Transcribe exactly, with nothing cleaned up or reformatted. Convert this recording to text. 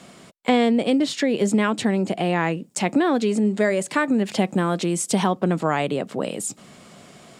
And the industry is now turning to A I technologies and various cognitive technologies to help in a variety of ways.